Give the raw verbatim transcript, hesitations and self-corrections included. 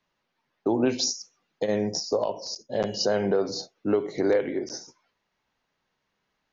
Tourists in socks and sandals look hilarious.